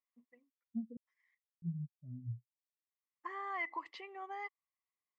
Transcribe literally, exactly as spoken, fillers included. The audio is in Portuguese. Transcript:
Entendi. Uhum. Ah, é curtinho, né?